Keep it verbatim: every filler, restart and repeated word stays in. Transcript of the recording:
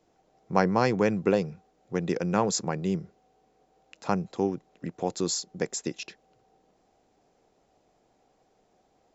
My mind went blank when they announced my name, Tan told reporters backstage.